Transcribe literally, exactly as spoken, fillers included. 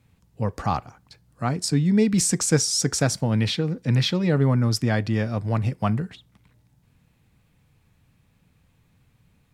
or product, right? So you may be success, successful initially. Initially, everyone knows the idea of one-hit wonders.